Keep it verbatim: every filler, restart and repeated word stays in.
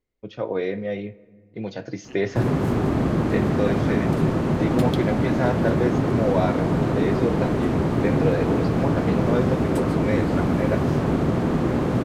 mucha bohemia y, y mucha tristeza. Entonces, sí, como que uno empieza tal vez como a reconocer eso también dentro de uno, es como también uno es lo que consume de una manera.